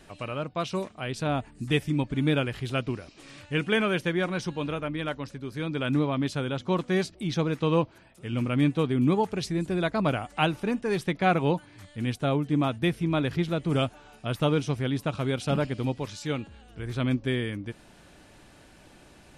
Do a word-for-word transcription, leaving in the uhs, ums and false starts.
para dar paso a esa decimoprimera legislatura. El pleno de este viernes supondrá también la constitución de la nueva mesa de las Cortes y, sobre todo, el nombramiento de un nuevo presidente de la Cámara. Al frente de este cargo, en esta última décima legislatura, ha estado el socialista Javier Sada, que tomó posesión precisamente de